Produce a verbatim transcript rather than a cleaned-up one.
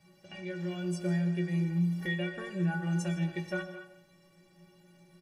I think everyone's going out giving great effort and everyone's having a good time.